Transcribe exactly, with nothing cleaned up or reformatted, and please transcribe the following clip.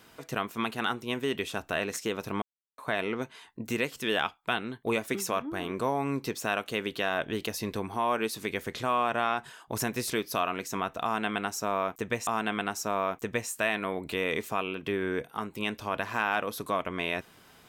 till dem, för man kan antingen videochatta eller skriva till dem själv direkt via appen, och jag fick mm. svar på en gång, typ så här, okej, okay, vilka, vilka symptom har du, så fick jag förklara, och sen till slut sa de liksom att ah, nej men alltså det bästa, ah, nej men alltså det bästa är nog ifall du antingen tar det här, och så gav de mig ett